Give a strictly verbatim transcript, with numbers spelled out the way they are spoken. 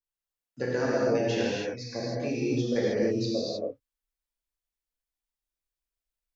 The term adventure is currently used by many as well.